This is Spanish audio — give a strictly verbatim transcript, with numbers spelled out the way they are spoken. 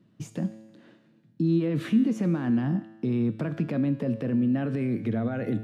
Y el fin de semana, eh, prácticamente al terminar de grabar el